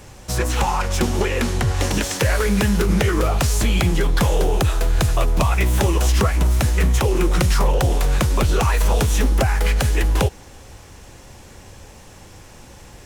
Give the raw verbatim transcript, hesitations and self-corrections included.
It's hard to win. You're staring in the mirror, seeing your goal. A body full of strength, in total control. But life holds you back. It